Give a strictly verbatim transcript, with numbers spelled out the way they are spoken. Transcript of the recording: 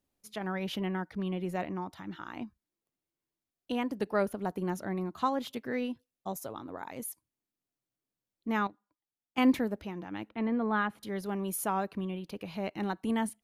generation in our communities at an all-time high. And the growth of Latinas earning a college degree, also on the rise. Now, enter the pandemic. And in the last years when we saw the community take a hit and Latinas